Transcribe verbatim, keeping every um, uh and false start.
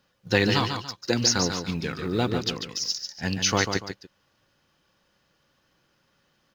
They locked themselves in their laboratories and tried to